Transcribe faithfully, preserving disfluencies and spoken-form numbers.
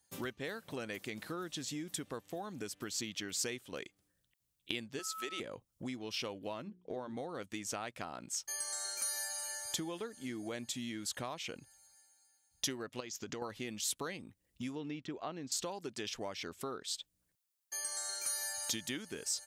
Repair Clinic encourages you to perform this procedure safely. In this video, we will show one or more of these icons to alert you when to use caution. To replace the door hinge spring, you will need to uninstall the dishwasher first. To do this,